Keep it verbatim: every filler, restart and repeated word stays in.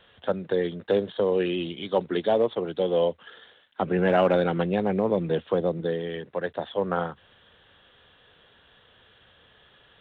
bastante intenso y, y complicado, sobre todo a primera hora de la mañana, ¿no? Donde fue donde por esta zona